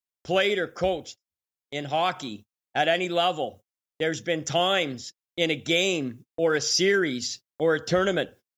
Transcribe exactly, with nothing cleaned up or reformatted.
played or coached in hockey at any level, there's been times in a game or a series or a tournament